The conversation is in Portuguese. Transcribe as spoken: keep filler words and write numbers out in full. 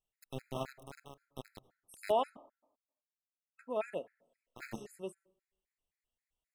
Só agora. Se você